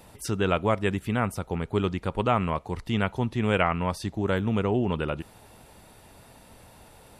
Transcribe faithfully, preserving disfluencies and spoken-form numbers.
della Guardia di Finanza come quello di Capodanno a Cortina continueranno, assicura il numero uno della